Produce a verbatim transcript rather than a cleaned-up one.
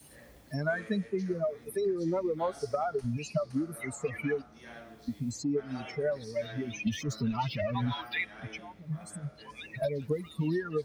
And I think the, you know, the thing to remember most about it is just how beautiful Sophia. You can see it in the trailer right here. She's just a knockout. And Charlton Heston had a great career